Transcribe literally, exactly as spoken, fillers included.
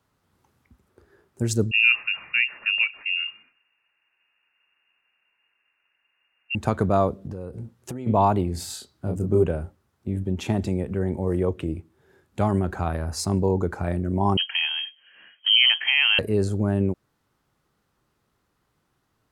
There's the talk about the three bodies of the Buddha. You've been chanting it during Oryoki. Dharmakaya, Sambhogakaya, Nirmanakaya is when